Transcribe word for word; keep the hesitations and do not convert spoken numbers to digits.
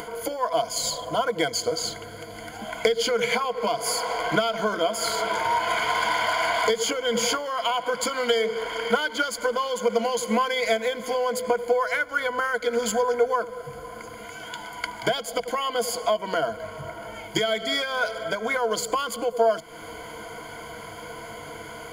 for us, not against us. It should help us, not hurt us. It should ensure opportunity, not just for those with the most money and influence, but for every American who's willing to work. That's the promise of America. The idea that we are responsible for our